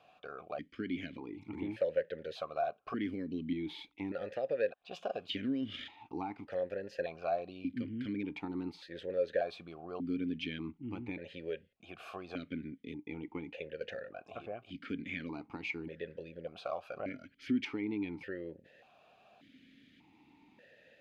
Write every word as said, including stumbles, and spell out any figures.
like pretty heavily. I mean, he fell victim to some of that pretty horrible abuse. And on top of it, just a general lack of confidence and anxiety mm-hmm. coming into tournaments. He was one of those guys who'd be real good in the gym, mm-hmm. but then he would he'd freeze up and, and, and when it came to the tournament. He, okay. he couldn't handle that pressure. And he didn't believe in himself. And right. uh, through training and through